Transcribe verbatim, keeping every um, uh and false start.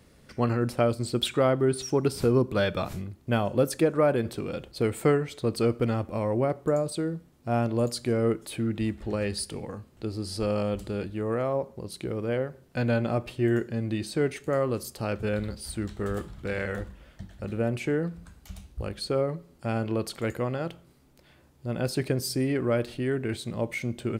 one hundred thousand subscribers for the silver play button. Now let's get right into it. So first let's open up our web browser and let's go to the Play Store. This is uh, the U R L, let's go there. And then up here in the search bar, let's type in Super Bear Adventure, like so, and let's click on it. Then as you can see right here, there's an option to